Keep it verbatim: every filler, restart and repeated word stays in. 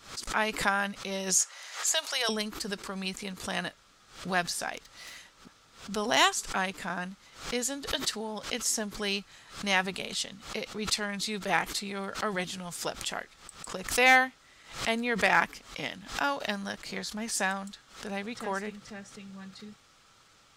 icon is simply a link to the Promethean Planet website. The last icon isn't a tool, it's simply navigation. It returns you back to your original flip chart. Click there and you're back in. Oh, and look, here's my sound that I recorded. Testing, testing, one, two.